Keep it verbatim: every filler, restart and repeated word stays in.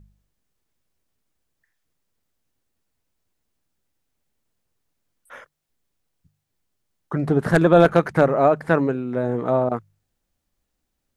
كنت بتخلي بالك اكتر اه اكتر من ال- اه